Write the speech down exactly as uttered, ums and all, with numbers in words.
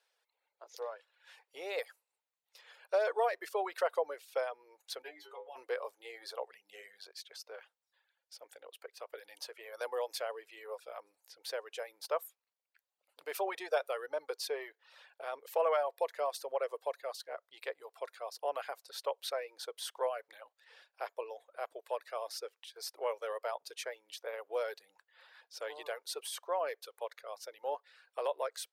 That's right. Yeah. Uh, right, before we crack on with um, some news, we've got one bit of news, not really news, it's just uh, something that was picked up in an interview, and then we're on to our review of um, some Sarah Jane stuff. Before we do that, though, remember to um, follow our podcast on whatever podcast app you get your podcast on. I have to stop saying subscribe now. Apple Apple Podcasts have just, well, they're about to change their wording. So oh. you don't subscribe to podcasts anymore. A lot like